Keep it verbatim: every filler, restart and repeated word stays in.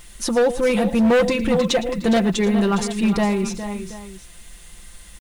So all three had been more deeply dejected than ever during the last few days.